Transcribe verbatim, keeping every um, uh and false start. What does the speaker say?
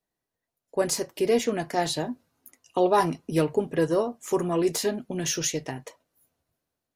Quan s'adquireix una casa, el banc i el comprador formalitzen una societat.